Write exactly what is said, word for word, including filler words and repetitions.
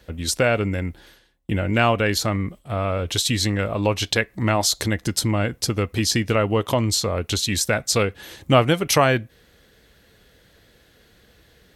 I'd use that. And then, you know, nowadays I'm uh, just using a, a Logitech mouse connected to my to the P C that I work on. So I just use that. So no, I've never tried